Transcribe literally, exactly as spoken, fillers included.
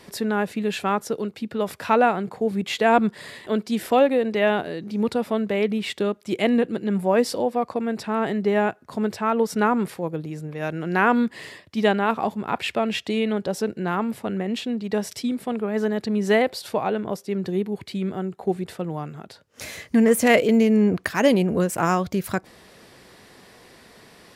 National viele Schwarze und People of Color an Covid sterben. Und die Folge, in der die Mutter von Bailey stirbt, die endet mit einem Voice-Over-Kommentar, in der kommentarlos Namen vorgelesen werden. Und Namen, die danach auch im Abspann stehen. Und das sind Namen von Menschen, die das Team von Grey's Anatomy selbst, vor allem aus dem Drehbuchteam, an Covid verloren hat. Nun ist ja in den, gerade in den U S A auch die Fraktion